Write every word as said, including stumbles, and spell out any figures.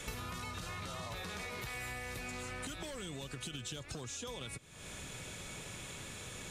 Good morning. Welcome to the Jeff Poor Show. And if